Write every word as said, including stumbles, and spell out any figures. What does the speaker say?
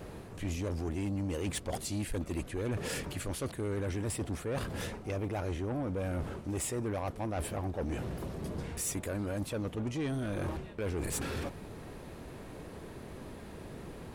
plusieurs volets numériques, sportifs, intellectuels, qui font en sorte que la jeunesse sait tout faire. Et avec la région, eh ben, on essaie de leur apprendre à faire encore mieux. C'est quand même un tiers de notre budget, hein, la jeunesse.